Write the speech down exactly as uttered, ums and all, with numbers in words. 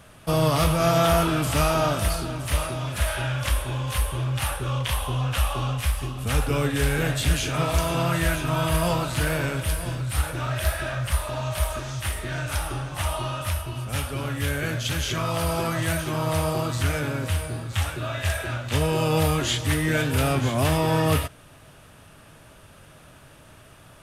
أبا الفاس فدای چشمای نازت فدای چشمای نازت خشکی لبات